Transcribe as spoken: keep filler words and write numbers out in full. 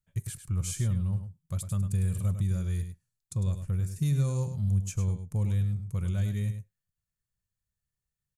explosión, ¿no? Bastante rápida de todo ha florecido, mucho polen por el aire.